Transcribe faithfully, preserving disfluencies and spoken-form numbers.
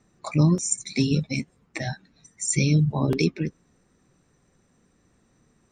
closely with the civil liberties